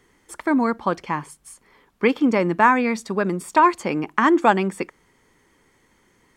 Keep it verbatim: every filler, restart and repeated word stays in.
For more podcasts, breaking down the barriers to women starting and running successful